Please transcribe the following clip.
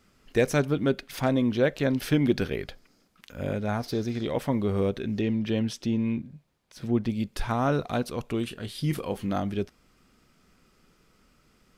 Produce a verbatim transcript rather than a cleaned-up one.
Derzeit wird mit Finding Jack ja ein Film gedreht. Äh, da hast du ja sicherlich auch von gehört, in dem James Dean sowohl digital als auch durch Archivaufnahmen wieder